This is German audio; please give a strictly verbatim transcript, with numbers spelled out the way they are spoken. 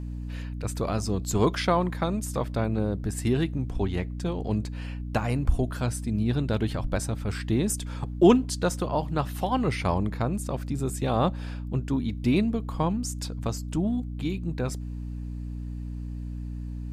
Dass du also zurückschauen kannst auf deine bisherigen Projekte und dein Prokrastinieren dadurch auch besser verstehst und dass du auch nach vorne schauen kannst auf dieses Jahr und du Ideen bekommst, was du gegen das